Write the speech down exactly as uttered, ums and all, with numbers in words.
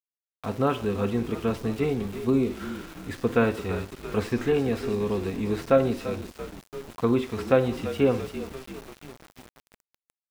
Однажды, в один прекрасный день, вы испытаете просветление своего рода, и вы станете, в кавычках, станете тем,